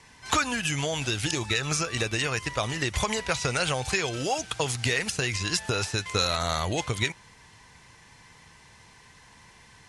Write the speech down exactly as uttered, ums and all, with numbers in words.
Connu du monde des video games, il a d'ailleurs été parmi les premiers personnages à entrer au Walk of Game, ça existe, c'est un Walk of Game